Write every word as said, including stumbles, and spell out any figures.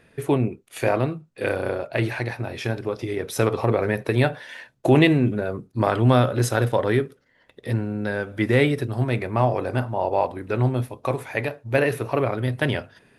تليفون فعلا، آه، اي حاجه احنا عايشينها دلوقتي هي بسبب الحرب العالميه الثانيه. كون ان معلومه لسه عارفها قريب، ان بدايه ان هم يجمعوا علماء مع بعض ويبداوا ان هم يفكروا في حاجه بدات في الحرب العالميه الثانيه.